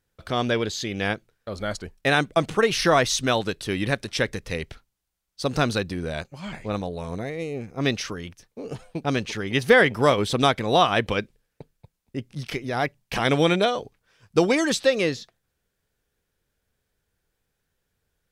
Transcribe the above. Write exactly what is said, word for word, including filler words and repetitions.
com, they would have seen that. That was nasty. And I'm I'm pretty sure I smelled it too. You'd have to check the tape. Sometimes I do that. Why? When I'm alone. I, I'm intrigued. I'm intrigued. It's very gross, I'm not going to lie, but it, you, yeah, I kind of want to know. The weirdest thing is,